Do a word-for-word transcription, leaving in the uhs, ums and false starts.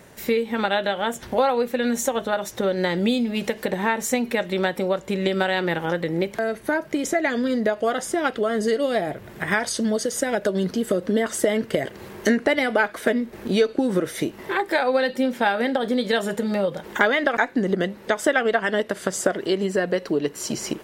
في حمرة دغاس غورا ويفلن السقط ورستونا مين ويتكد هار سنكر ديماتين ورتي اللي مريم غرد النت فابتي سلامين دق ورا السقط وان زيروير هار سموس السقط وينتي فوت مير سنكر انتني ضاكفن يكوفر في عكا أولا تنفع وين دغ جيني جرازة الميوضة وين دغ عتن لمن دغ سلامي دغ أنا يتفسر إليزابيث ولد سيسي